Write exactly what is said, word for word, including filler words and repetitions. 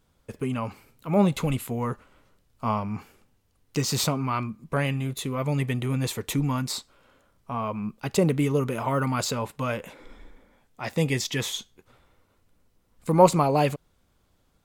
But, you know, I'm only twenty-four. Um, this is something I'm brand new to. I've only been doing this for two months. Um, I tend to be a little bit hard on myself, but I think it's just, for most of my life,